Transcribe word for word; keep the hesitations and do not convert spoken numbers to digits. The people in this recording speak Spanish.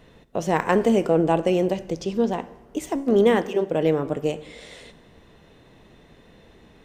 O sea, antes de contarte bien todo este chisme, o sea, esa mina tiene un problema, porque